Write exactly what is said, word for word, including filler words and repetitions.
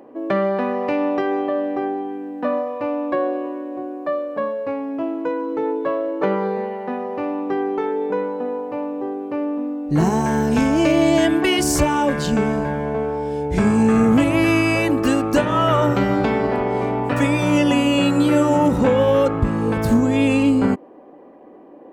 Lying beside you, hearing the dawn, feeling your heartbeat with